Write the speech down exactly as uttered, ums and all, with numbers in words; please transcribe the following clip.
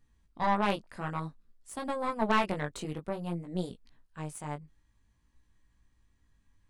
All right, Colonel. Send along a wagon or two to bring in the meat, I said.